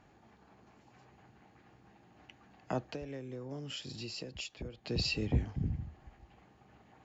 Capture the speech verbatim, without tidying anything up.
отель элеон шестьдесят четвертая серия